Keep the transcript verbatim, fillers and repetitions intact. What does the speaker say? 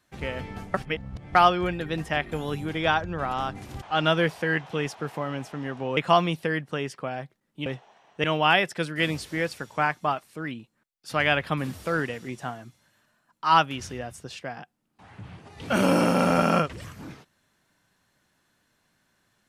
Okay. Probably wouldn't have been techable. He would have gotten rocked. Another third place performance from your boy. They call me third place Quack. You know, they know why? It's because we're getting spirits for Quackbot three. So I got to come in third every time. Obviously, that's the strat. Ugh.